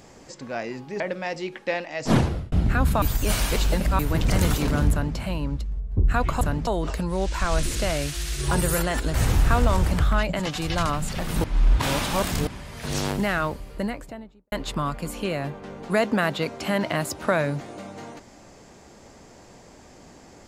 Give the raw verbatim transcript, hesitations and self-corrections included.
Guys, this Red Magic ten S. How far? Yes, and when energy runs untamed. How cold can raw power stay under relentless? How long can high energy last at full? Now, the next energy benchmark is here. Red Magic ten S Pro.